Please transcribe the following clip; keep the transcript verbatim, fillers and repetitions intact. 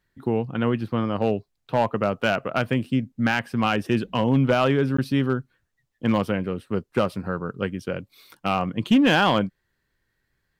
cool. I know we just went on the whole talk about that, but I think he'd maximize his own value as a receiver in Los Angeles with Justin Herbert, like you said. Um, and Keenan Allen,